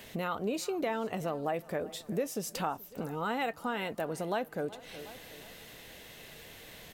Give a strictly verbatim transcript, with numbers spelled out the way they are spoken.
Now, niching down as a life coach, this is tough. Now, I had a client that was a life coach.